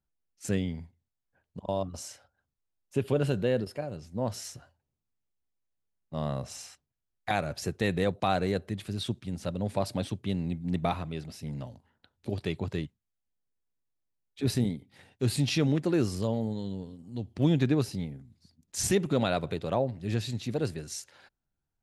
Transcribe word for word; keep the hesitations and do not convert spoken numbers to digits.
Sim. Nossa. Você foi nessa ideia dos caras? Nossa. Nossa. Cara, pra você ter ideia, eu parei até de fazer supino, sabe? Eu não faço mais supino ni ni barra mesmo, assim, não. Cortei, cortei. Tipo assim, eu sentia muita lesão no, no punho, entendeu? Assim, sempre que eu malhava peitoral, eu já senti várias vezes.